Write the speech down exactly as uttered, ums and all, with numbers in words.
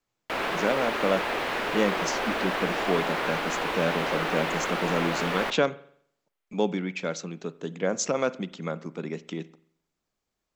az ellenfele. Yankees ütők pedig folytatták ezt a terrort, amit elkezdtek az előző meccsen. Bobby Richardson ütött egy Grand Slamet, Mickey Mantle pedig egy két